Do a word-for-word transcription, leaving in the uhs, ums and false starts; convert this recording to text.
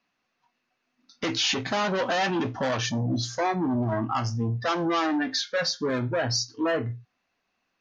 Its Chicago area portion was formerly known as the Dan Ryan Expressway West leg.